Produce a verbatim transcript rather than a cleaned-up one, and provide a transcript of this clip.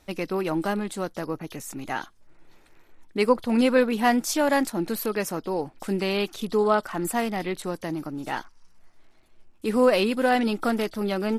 에게도 영감을 주었다고 밝혔습니다. 미국 독립을 위한 치열한 전투 속에서도 군대에 기도와 감사의 날을 주었다는 겁니다. 이후 에이브라함 링컨 대통령은